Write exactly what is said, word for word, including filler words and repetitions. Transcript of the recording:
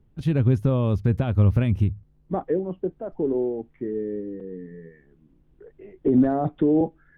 C'era questo spettacolo, Frankie. Ma è uno spettacolo che è nato